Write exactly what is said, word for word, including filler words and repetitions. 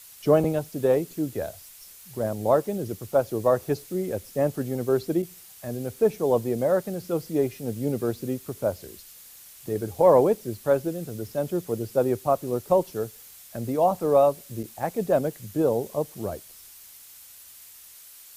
Joining us today, two guests. Graham Larkin is a professor of art history at Stanford University and an official of the American Association of University Professors. David Horowitz is president of the Center for the Study of Popular Culture and the author of The Academic Bill of Rights.